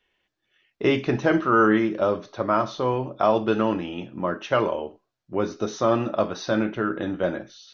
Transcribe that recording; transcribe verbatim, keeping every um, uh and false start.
A contemporary of Tommaso Albinoni, Marcello was the son of a senator in Venice.